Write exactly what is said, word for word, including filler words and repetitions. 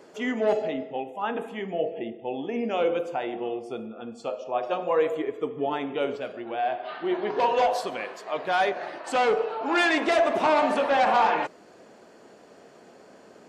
A few more people, find a few more people, lean over tables and, and such like. Don't worry if, you, if the wine goes everywhere. We, we've got lots of it, okay? So really get the palms of their hands.